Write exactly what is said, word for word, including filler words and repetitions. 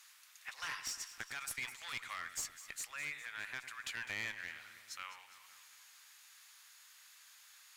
At last, I've got us the employee cards. It's late and I have to return to Andrea, so...